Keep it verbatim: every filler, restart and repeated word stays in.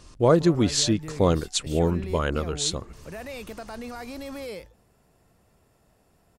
Why do we seek climates warmed by another sun?